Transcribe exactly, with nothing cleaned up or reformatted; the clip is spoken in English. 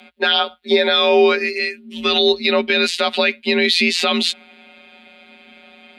Now, you know, little, you know, bit of stuff like, you know, you see some